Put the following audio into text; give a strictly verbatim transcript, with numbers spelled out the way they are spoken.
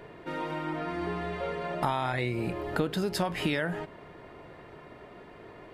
I go to the top here.